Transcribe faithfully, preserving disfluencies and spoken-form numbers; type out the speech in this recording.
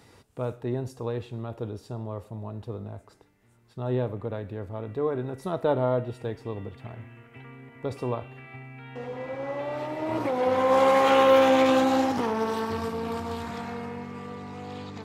but the installation method is similar from one to the next. So now you have a good idea of how to do it, and it's not that hard, just takes a little bit of time. Best of luck.